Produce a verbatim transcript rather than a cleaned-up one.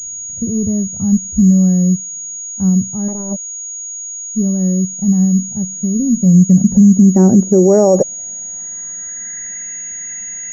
creative entrepreneurs, um, artists, healers, and are, are creating things and putting things out into the world.